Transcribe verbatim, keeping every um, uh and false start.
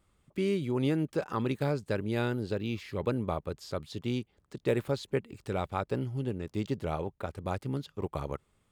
یورپی یونین تہٕ امریکہَس درمیان زرعی شعبن باپتھ سبسڈی تہٕ ٹیرفس پٮ۪ٹھ اختلافاتَن ہُنٛد نتیجہٕ درٛاو کَتھ باتھِ منٛز رُکاوٹ۔